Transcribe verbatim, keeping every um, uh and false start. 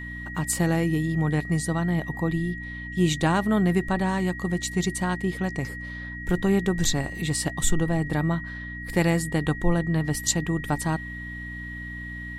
a celé její modernizované okolí již dávno nevypadá jako ve čtyřicátých letech, proto je dobře, že se osudové drama, které zde dopoledne ve středu dvacátého